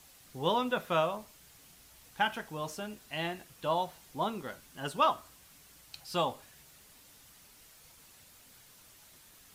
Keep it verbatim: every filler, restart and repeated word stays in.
Willem Dafoe, Patrick Wilson, and Dolph Lundgren as well. So